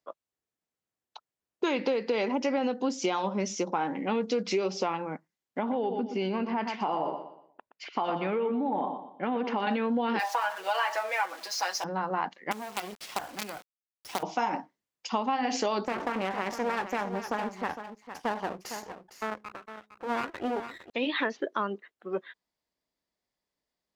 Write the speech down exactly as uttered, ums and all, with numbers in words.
对对对，它这边的不咸，我很喜欢，然后就只有酸味儿。然后我不仅用它炒炒牛肉末，然后炒完牛肉末还放鹅辣椒面嘛，就酸酸辣辣的，然后还炒那个炒饭，炒饭的时候再放点韩式辣酱和酸菜，太好吃了。哇，嗯，哎，韩式啊，不是。